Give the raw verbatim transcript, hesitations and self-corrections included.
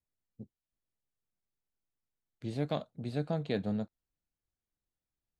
ビザか、ビザ関係はどんな、